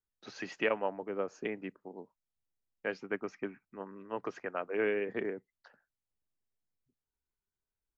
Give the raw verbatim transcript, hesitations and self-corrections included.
do sistema, uma coisa assim, tipo, gajo até conseguia, não, não conseguia nada. Eu, eu, eu,